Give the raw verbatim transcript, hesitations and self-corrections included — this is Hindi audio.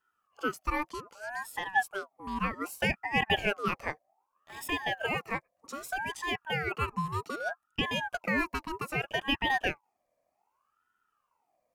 रेस्तरां की धीमी सर्विस ने मेरा गुस्सा और बढ़ा दिया था। ऐसा लग रहा था जैसे मुझे अपना ऑर्डर देने के लिए अनंत काल तक इंतजार करना पड़ेगा।